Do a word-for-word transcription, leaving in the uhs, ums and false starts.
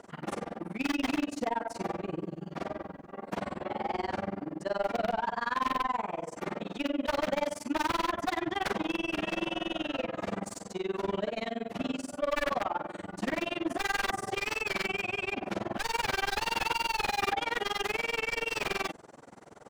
reach out to me, and uh, eyes, you know they're smart tenderly, still in peaceful dreams I see. Oh,